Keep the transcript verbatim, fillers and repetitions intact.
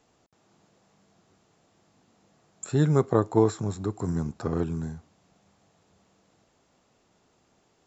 фильмы про космос документальные